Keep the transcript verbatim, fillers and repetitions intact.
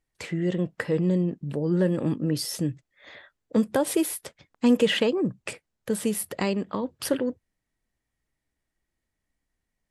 führen können, wollen und müssen. Und das ist ein Geschenk. Das ist ein absolut